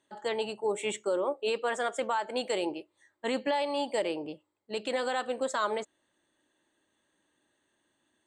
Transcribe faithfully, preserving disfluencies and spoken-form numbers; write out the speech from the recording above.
बात करने की कोशिश करो, ये पर्सन आपसे बात नहीं करेंगे, रिप्लाई नहीं करेंगे, लेकिन अगर आप इनको सामने